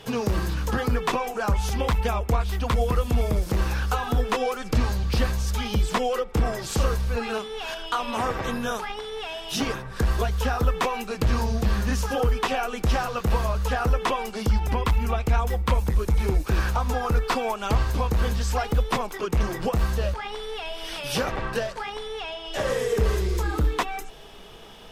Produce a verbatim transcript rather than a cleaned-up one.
New, bring the boat out, smoke out, watch the water move. I'm a water dude, jet skis, water pool, surfing her, I'm hurting her. Yeah, like Calabunga, dude. This forty Cali caliber, Calabunga. You bump you like how a bumper do. I'm on the corner, I'm pumping just like a pumper do. What that? Yup, that. Hey.